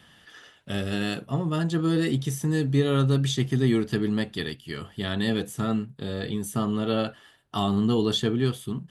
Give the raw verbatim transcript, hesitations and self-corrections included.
Ee, ama bence böyle ikisini bir arada bir şekilde yürütebilmek gerekiyor. Yani evet, sen e, insanlara anında ulaşabiliyorsun.